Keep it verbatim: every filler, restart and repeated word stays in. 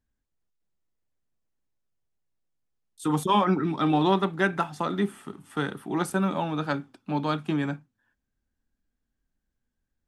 بس بس هو الم- الموضوع ده بجد حصل لي في في, في اولى ثانوي اول ما دخلت موضوع الكيمياء ده.